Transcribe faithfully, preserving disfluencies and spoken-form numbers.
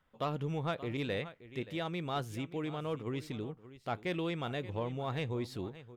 বতাহ ধুমুহা এৰিলে তেতিয়া আমি মাছ যি পৰিমাণৰ ধৰিছিলোঁ তাকে লৈ মানে ঘৰমুৱাহে হৈছোঁ